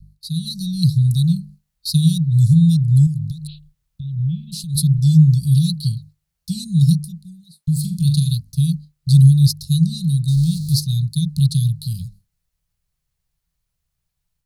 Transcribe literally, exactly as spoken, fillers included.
Sayyid Ali Hamdani, Sayyid Muhammad Noor Baksh और मीर शमसुद्दीन इराकी तीन महत्वपूर्ण सूफी प्रचारक थे जिन्होंने स्थानीय लोगों में इस्लाम का प्रचार किया।